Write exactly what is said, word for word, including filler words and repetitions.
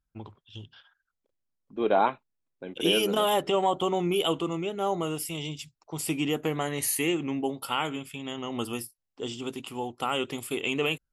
durar na E empresa, não né? é ter uma autonomia, autonomia não, mas assim, a gente conseguiria permanecer num bom cargo, enfim, né? Não, mas vai, a gente vai ter que voltar. Eu tenho feito, ainda bem